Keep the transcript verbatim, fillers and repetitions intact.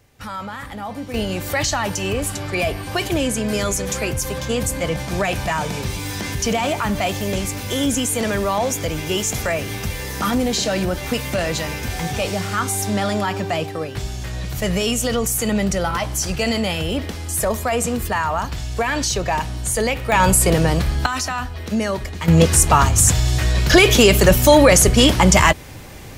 Palmer, and I'll be bringing you fresh ideas to create quick and easy meals and treats for kids that are great value. Today I'm baking these easy cinnamon rolls that are yeast free. I'm going to show you a quick version and get your house smelling like a bakery. For these little cinnamon delights, you're going to need self-raising flour, brown sugar, select ground cinnamon, butter, milk and mixed spice. Click here for the full recipe and to add